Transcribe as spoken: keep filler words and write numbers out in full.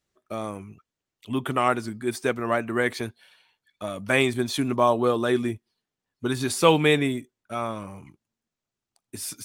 Um, Luke Kennard is a good step in the right direction. Uh, Bane's been shooting the ball well lately, but it's just so many. Um, it's